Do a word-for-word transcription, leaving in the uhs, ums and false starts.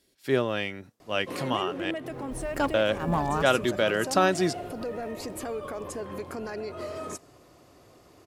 feeling like, come on, man, uh, gotta do better. At times he's